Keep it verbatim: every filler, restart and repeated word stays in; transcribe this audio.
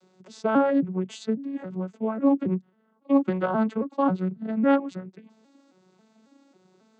Beside which Sydney had left wide open, opened onto a closet, and that was empty.